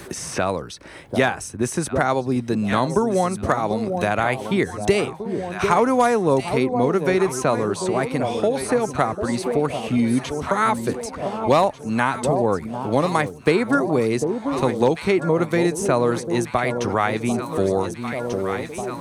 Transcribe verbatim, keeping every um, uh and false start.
sellers. Yes, this is probably the number one problem that I hear. Dave, how do I locate motivated sellers so I can wholesale properties for huge profits? Well, not to worry. One of my favorite ways to locate motivated sellers is by driving for